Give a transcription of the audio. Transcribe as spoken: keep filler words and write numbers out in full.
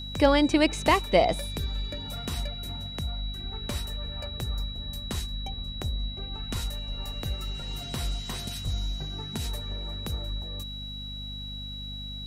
going to expect this.